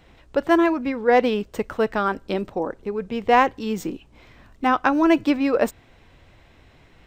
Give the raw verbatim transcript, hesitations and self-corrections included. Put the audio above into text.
But then I would be ready to click on import. It would be that easy. Now I want to give you a